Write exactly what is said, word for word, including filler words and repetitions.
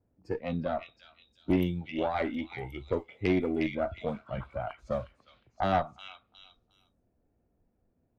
to end up being Y equals. It's okay to leave that point like that. So, um,